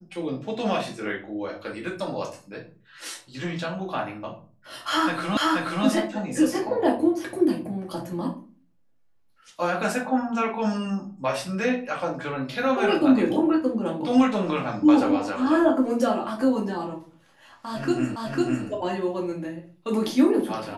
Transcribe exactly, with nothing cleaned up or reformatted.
한쪽은 포도 맛이 들어있고 약간 이랬던 것 같은데 이름이 짱구가 아닌가? 그냥 그런 그냥 그런 그 새, 사탕이 그 있었어. 새콤달콤? 새콤달콤 같은 맛? 어 약간 새콤달콤 맛인데 약간 그런 캐러멜은 동글동글, 아니고 동글동글한 거. 동글동글한 맞아 오, 맞아 맞아. 아, 나 그 뭔지 알아. 아, 그 뭔지 알아. 아, 그, 아, 그건 진짜 응응응응 많이 먹었는데. 아, 너 기억력 좋다. 맞아.